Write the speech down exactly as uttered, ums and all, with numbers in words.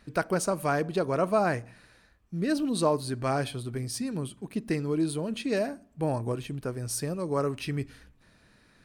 Ele tá com essa vibe de agora vai. Mesmo nos altos e baixos do Ben Simmons, o que tem no horizonte é, bom, agora o time tá vencendo, agora o time